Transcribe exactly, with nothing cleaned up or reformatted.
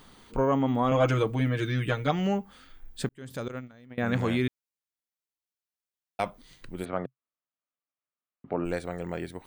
πρόγραμμα μου άνογα και το που είμαι και τη δουλειά μου, σε ποιο εστιατόριο να είμαι για να έχω γύρι. Πολλές επαγγελματίες που